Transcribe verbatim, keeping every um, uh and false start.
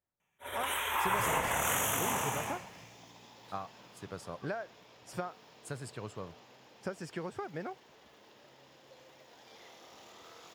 Ah, c'est pas ça. Oui, c'est pas ça. Ah, c'est pas ça. Là, enfin... Ça, c'est ce qu'ils reçoivent. Ça, c'est ce qu'ils reçoivent, mais non.